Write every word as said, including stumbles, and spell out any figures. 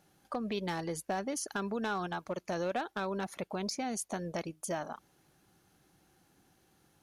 Combinar les dades amb una ona portadora a una freqüència estandarditzada.